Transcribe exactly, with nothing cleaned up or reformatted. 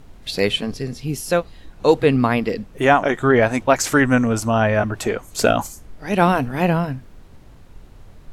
conversations. He's so open-minded. Yeah, I agree. I think Lex Friedman was my number two. So right on, right on.